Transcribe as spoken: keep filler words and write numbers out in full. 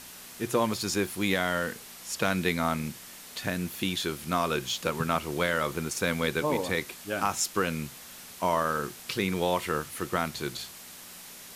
It's almost as if we are standing on ten feet of knowledge that we're not aware of, in the same way that oh, we take yeah. aspirin or clean water for granted.